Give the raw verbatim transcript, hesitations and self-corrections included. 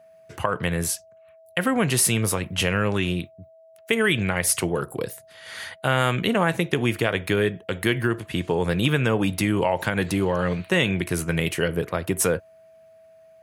department is everyone just seems like generally very nice to work with. Um, you know, I think that we've got a good a good group of people. And even though we do all kind of do our own thing because of the nature of it, like it's a